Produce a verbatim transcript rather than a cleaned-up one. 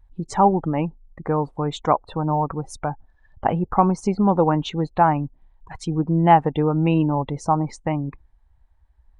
He told me," the girl's voice dropped to an awed whisper, "that he promised his mother when she was dying that he would never do a mean or dishonest thing."